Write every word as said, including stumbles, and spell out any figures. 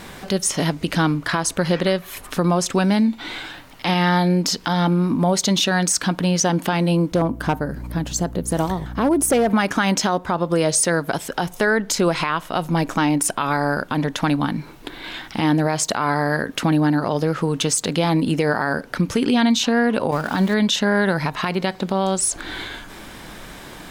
Have become cost prohibitive for most women, and um, most insurance companies I'm finding don't cover contraceptives at all. I would say of my clientele, probably I serve a, th- a third to a half of my clients are under twenty-one. And the rest are twenty-one or older who just, again, either are completely uninsured or underinsured or have high deductibles.